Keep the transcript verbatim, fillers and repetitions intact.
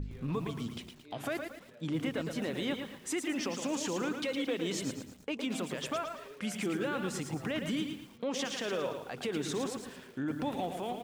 Moby Dick. En fait, il était un petit navire, c'est une chanson sur le cannibalisme, et qui ne s'en cache pas, puisque l'un de ses couplets dit « On cherche alors à quelle sauce le pauvre enfant